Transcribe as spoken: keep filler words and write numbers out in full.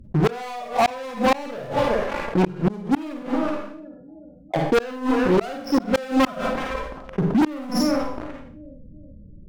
Where our Father is revealed, again, likes it very much. It means